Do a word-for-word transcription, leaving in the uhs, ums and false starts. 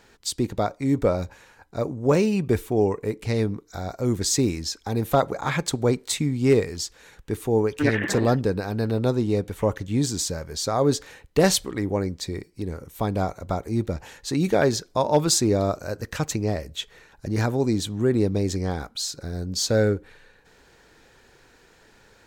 speak about Uber uh, way before it came uh, overseas. And in fact, I had to wait two years before it came to London, and then another year before I could use the service. So I was desperately wanting to, you know, find out about Uber. So you guys are obviously are at the cutting edge, and you have all these really amazing apps. And so